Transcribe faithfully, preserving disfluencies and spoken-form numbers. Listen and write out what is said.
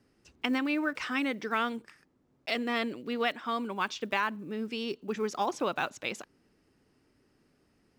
And then we were kind of drunk, and then we went home and watched a bad movie, which was also about space.